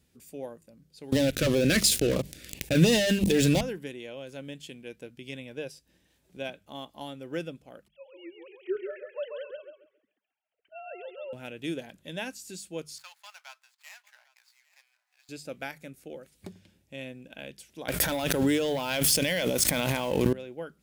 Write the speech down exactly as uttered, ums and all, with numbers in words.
four of them. So we're going to cover the next four. And then there's another video, as I mentioned at the beginning of this, that uh, on the rhythm part. How to do that. And that's just what's so fun about this jam track is you can it's just a back and forth. And uh, it's like kind of like a real live scenario. That's kind of how it would really work.